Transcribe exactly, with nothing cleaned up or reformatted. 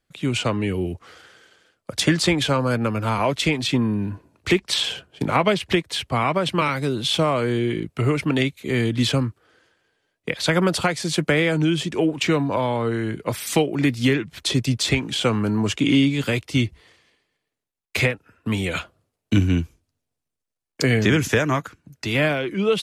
som jo var tiltænkt som, at når man har aftjent sin pligt, sin arbejdspligt på arbejdsmarkedet, så øh, behøves man ikke øh, ligesom, ja, så kan man trække sig tilbage og nyde sit otium og, øh, og få lidt hjælp til de ting, som man måske ikke rigtig kan mere. Mm-hmm. Øh, det er vel fair nok? Det er yderst